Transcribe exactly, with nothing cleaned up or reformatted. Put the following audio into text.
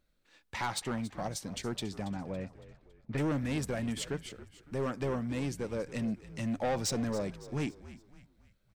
pastoring Protestant churches down that way, they were amazed that I knew Scripture. They were they were amazed that, and and all of a sudden they were like, wait,